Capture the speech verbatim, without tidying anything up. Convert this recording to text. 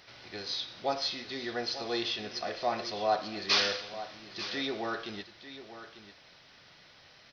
Because once you do your installation, it's I find it's a lot easier to do your work and you do your work and you